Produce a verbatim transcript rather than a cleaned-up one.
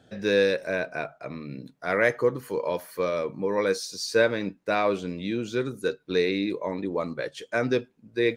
the uh, um, a record for of uh, more or less seven thousand users that play only one batch, and the the